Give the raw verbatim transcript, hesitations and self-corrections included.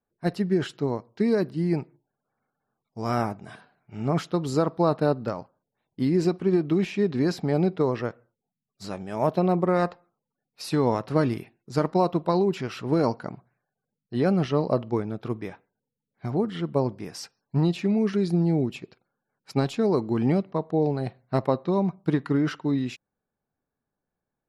А тебе что? Ты один. Ладно, но чтоб с зарплаты отдал. И за предыдущие две смены тоже. Заметано, брат. Все, отвали. Зарплату получишь, велкам. Я нажал отбой на трубе. Вот же балбес. Ничему жизнь не учит. Сначала гульнет по полной, а потом прикрышку ищет.